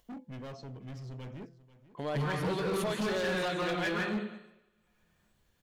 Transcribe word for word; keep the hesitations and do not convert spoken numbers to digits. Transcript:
Wie war's so, wie ist es so bei dir? Guck mal, ich muss bevor ich äh, sagen,